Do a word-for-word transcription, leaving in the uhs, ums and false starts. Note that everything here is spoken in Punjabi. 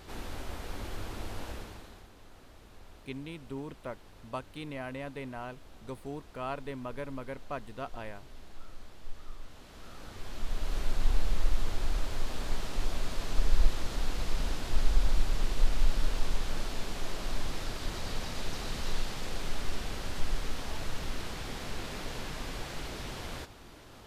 ਕਿੰਨੀ ਦੂਰ ਤੱਕ ਬਾਕੀ ਨਿਆਣਿਆਂ ਦੇ ਨਾਲ ਗ਼ਫੂਰ ਕਾਰ ਦੇ ਮਗਰ-ਮਗਰ ਭੱਜਦਾ ਆਇਆ.